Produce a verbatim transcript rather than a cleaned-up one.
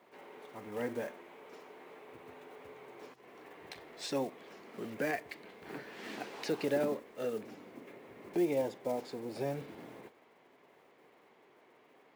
I'll be right back. So, we're back. I took it out of the big ass box it was in.